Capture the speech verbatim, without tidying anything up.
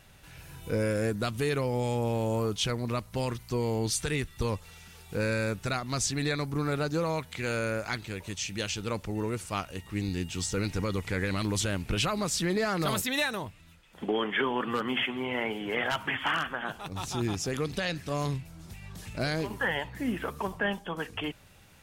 eh, davvero c'è un rapporto stretto eh, tra Massimiliano Bruno e Radio Rock, eh, anche perché ci piace troppo quello che fa e quindi giustamente poi tocca chiamarlo sempre. Ciao Massimiliano. Ciao Massimiliano. Buongiorno amici miei, è la Befana. Sì, sei contento? Eh? Sono contento, sì, sono contento perché